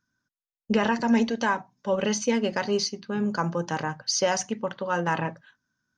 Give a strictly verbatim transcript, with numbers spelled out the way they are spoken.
Gerrak amaituta, pobreziak ekarri zituen kanpotarrak, zehazki portugaldarrak.